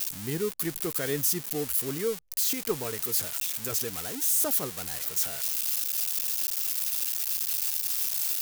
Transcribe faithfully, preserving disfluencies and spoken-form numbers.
मेरो cryptocurrency portfolio छिटो बढेको छ जसले मलाई सफल बनाएको छ।